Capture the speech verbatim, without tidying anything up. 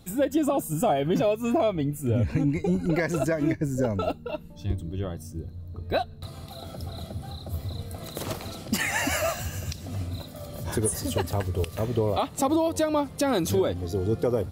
是在介绍食材，没想到这是他的名字啊。应应应该是这样，应该是这样的。现在准备就来吃了，哥哥。这个尺寸差不多，差不多了啊，差不多这样吗？这样很粗哎。没事，我都掉在